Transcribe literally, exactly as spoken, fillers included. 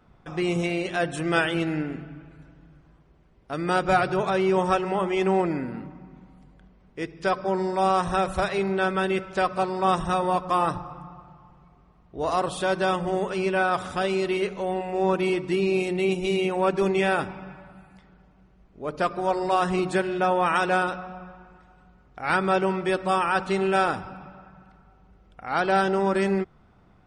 به أجمعين. أما بعد، أيها المؤمنون، اتقوا الله، فإن من اتقى الله وقاه وأرشده إلى خير أمور دينه ودنياه. وتقوى الله جل وعلا عمل بطاعة الله على نور